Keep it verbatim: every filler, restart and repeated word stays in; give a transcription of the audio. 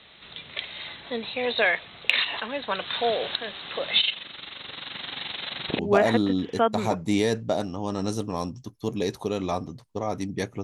And here's our, I always want to pull, let's push. وبقى وحتة الصدمة التحديات بقى ان هو انا نازل من عند الدكتور لقيت كل اللي عند الدكتور قاعدين بياكلوا